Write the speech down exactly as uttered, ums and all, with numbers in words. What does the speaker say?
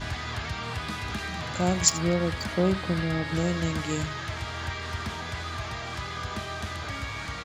как сделать койку на одной ноге